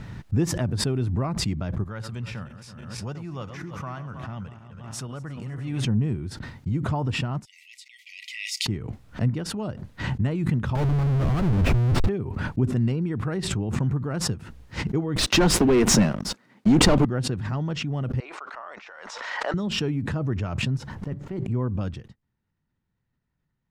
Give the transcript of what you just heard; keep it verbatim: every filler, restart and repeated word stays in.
This episode is brought to you by Progressive Insurance. Whether you love true crime or comedy, celebrity interviews or news, you call the shots. You. And guess what? Now you can call them on your auto insurance too with the Name Your Price tool from Progressive. It works just the way it sounds. You tell Progressive how much you want to pay for car insurance, and they'll show you coverage options that fit your budget.